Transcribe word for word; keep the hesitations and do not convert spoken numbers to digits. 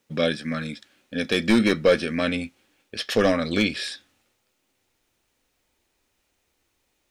budget money. And if they do get budget money, it's put on a lease.